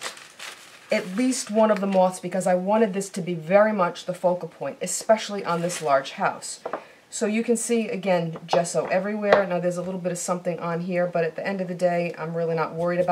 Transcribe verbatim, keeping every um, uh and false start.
at least one of the moths because I wanted this to be very much the focal point, especially on this large house. So you can see, again, gesso everywhere. Now there's a little bit of something on here, but at the end of the day, I'm really not worried about it.